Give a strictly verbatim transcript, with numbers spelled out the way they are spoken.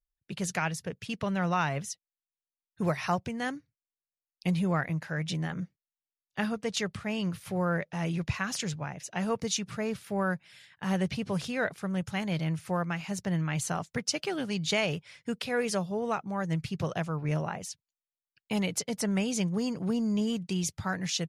because God has put people in their lives who are helping them and who are encouraging them. I hope that you're praying for uh, your pastors' wives. I hope that you pray for uh, the people here at Firmly Planted and for my husband and myself, particularly Jay, who carries a whole lot more than people ever realize. And it's it's amazing. We we need these partnerships